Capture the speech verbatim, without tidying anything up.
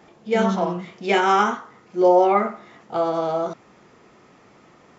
Ja, mm. ja, Lord, uh,